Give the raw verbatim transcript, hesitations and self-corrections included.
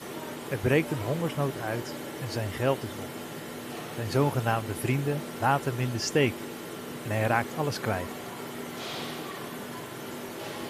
Er breekt een hongersnood uit en zijn geld is op. Zijn zogenaamde vrienden laten hem in de steek en hij raakt alles kwijt.